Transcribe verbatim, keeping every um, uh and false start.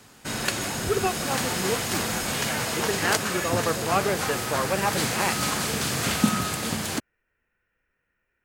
What about Project Morpheus? We've been happy with all of our progress this far. What happened to that?